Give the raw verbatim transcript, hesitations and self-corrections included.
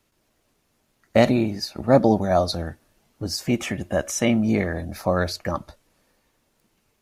Eddie's "rebel rouser" was featured that same year in "Forrest Gump".